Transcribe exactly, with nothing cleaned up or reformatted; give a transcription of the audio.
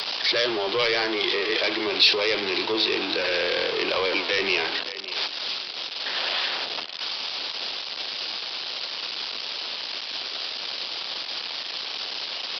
تلاقي الموضوع يعني اجمل شويه من الجزء الاولاني يعني.